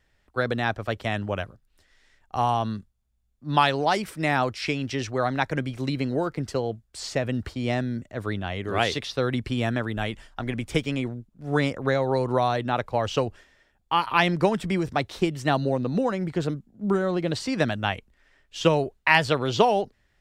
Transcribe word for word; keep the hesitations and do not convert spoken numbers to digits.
grab a nap if I can, whatever. Um, my life now changes where I'm not going to be leaving work until seven p.m. every night or right. six thirty p.m. every night. I'm going to be taking a ra- railroad ride, not a car. So I, I am going to be with my kids now more in the morning because I'm rarely going to see them at night. So as a result,